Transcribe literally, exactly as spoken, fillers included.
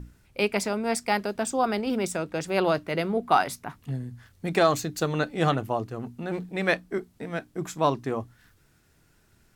Eikä se ole myöskään tuota Suomen ihmisoikeusvelvoitteiden mukaista. Mikä on sitten semmoinen ihannevaltio? Nime, nime yksi valtio,